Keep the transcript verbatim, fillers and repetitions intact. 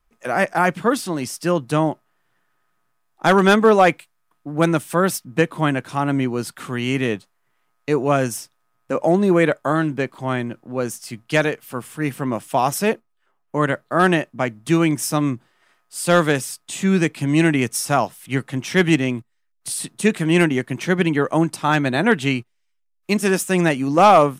I, I personally still don't. I remember like when the first Bitcoin economy was created, it was the only way to earn Bitcoin was to get it for free from a faucet or to earn it by doing some service to the community itself. You're contributing to community. You're contributing your own time and energy into this thing that you love